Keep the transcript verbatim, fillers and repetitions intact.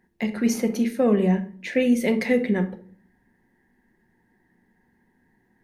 Equisetifolia, trees and coconut.